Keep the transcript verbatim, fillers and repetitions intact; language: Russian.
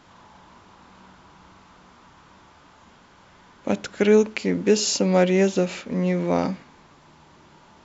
подкрылки без саморезов нива